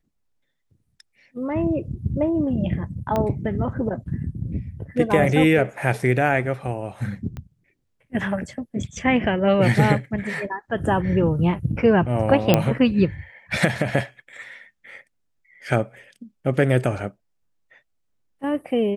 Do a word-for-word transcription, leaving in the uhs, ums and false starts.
ไม่ไม่มีค่ะเอาเป็นว่าคือแบบพริกแกคือเรางที่แบบชอบไปหาซื้อได้ก็พอ คือเราชอบไปใช่ค่ะเราแบบว่ามันจะมีร้านประจำอยู่เงี้ยคือแบบอ๋ก็เห็นก็อ คือหยิบ ครับแล้วเป็นไงต่อครับก็คือ